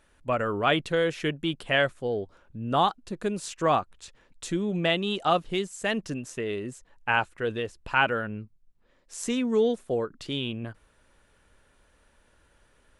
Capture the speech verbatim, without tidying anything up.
But a writer should be careful not to construct too many of his sentences after this pattern. See Rule fourteen.